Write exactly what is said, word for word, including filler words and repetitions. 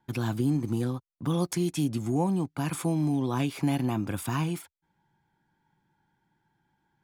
Vedľa Windmill bolo cítiť vôňu parfúmu Leichner number päť